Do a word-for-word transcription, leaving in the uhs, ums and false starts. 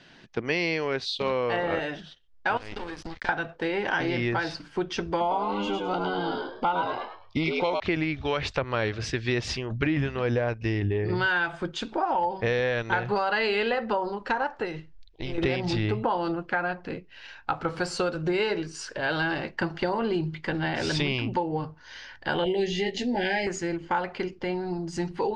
também ou é só. É, é os Ai, dois no karatê, aí ele faz isso. futebol, Giovana balé. E qual que ele gosta mais? Você vê assim o brilho no olhar dele. Mas futebol. É, né? Agora ele é bom no karatê. Ele é Entendi. muito bom no karatê. A professora deles, ela é campeã olímpica, né? Ela é muito Sim. boa. Ela elogia demais. Ele fala que ele tem um desenvol-